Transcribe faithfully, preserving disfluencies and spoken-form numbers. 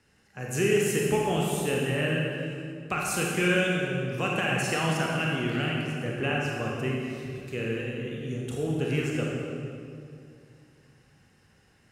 À dire que ce n'est pas constitutionnel parce qu'une votation, ça prend des gens qui se déplacent voter, qu'il y a trop de risques de